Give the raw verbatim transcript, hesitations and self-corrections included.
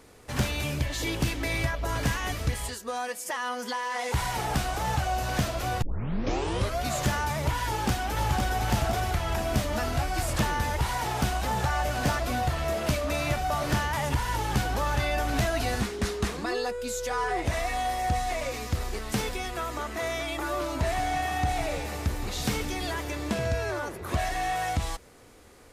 She keep me up all night. This is what it sounds like. Lucky strike. My lucky strike. Your body rocking. Keep me up all night. One in a million. My lucky strike. Hey, you're taking all my pain away. You're shaking like an earthquake.